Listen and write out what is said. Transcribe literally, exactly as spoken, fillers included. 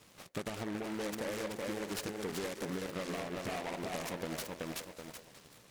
Tätähän mun mielestä ei ole julkistettu vielä, että Mirralla on päävalmentajan sopimus.